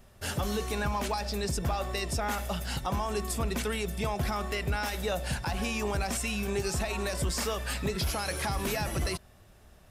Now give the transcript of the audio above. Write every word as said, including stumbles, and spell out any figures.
I'm looking at my watch and it's about that time. uh, I'm only twenty-three if you don't count that nine. Yeah, I hear you when I see you niggas hating, that's what's up. Niggas trying to call me out but they